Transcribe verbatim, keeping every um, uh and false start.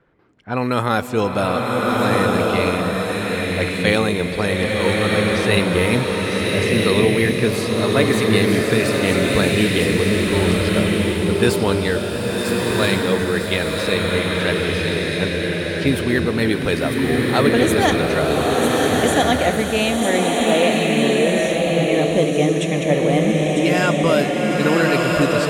I don't know how I feel about playing the game, like failing and playing it over, like the same game. That seems a little weird because a legacy game, you finish the game and you play a new game with new rules and stuff. But this one, you're playing over again the same game and trying to do the same thing. It seems weird, but maybe it plays out cool. I would give this one a try. Isn't that like every game where you play it and you lose, and you're going to play it again, but you're going to try to win? Yeah, but in order to complete the